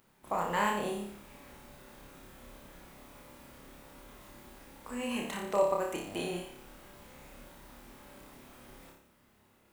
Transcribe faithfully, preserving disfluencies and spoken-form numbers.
ก่อนหน้านี้ก็ให้เห็นทำตัวปกติดี